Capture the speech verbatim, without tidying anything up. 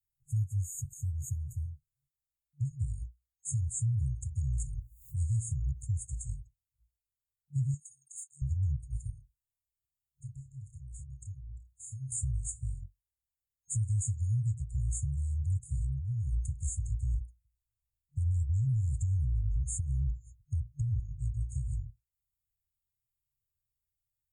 Chapter sixteen seventeen. But now, some children to Gaza, where he shall be prostitute. And he asked and went with her. The people of Gaza were told, some sinners here. So they surrounded the place and they erected a wall to the city gate. And they raised armies and said, let all be given.